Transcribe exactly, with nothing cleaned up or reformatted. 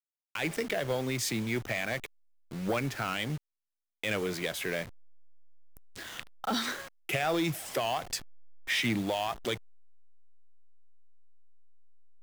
I think I've only seen you panic one time, and it was yesterday. Uh. Callie thought she lost, like,